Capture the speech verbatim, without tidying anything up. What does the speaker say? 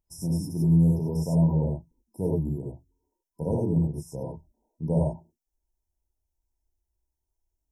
Заместитель мне этого самого Каладира. Правильно написал? Да.